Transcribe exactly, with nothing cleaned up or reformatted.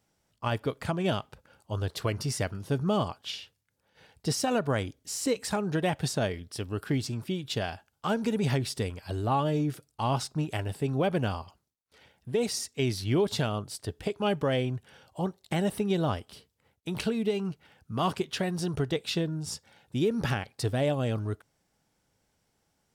I've got coming up on the twenty-seventh of March. To celebrate six hundred episodes of Recruiting Future, I'm going to be hosting a live Ask Me Anything webinar. This is your chance to pick my brain on anything you like, including market trends and predictions, the impact of A I on recruitment,